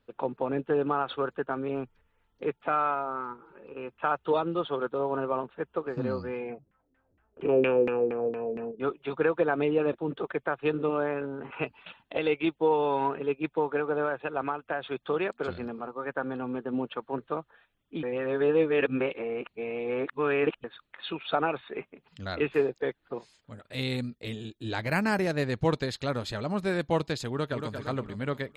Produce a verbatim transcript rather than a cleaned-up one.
el componente de mala suerte también está, está actuando, sobre todo con el baloncesto, que creo que, que yo, yo creo que la media de puntos que está haciendo el, el equipo, el equipo creo que debe ser la más alta de su historia, pero sí. sin embargo que también nos mete muchos puntos y debe de verme eh, eh, subsanarse claro. ese defecto. Bueno, eh, el, la gran área de deportes, claro, si hablamos de deportes, seguro que al concejal lo primero que,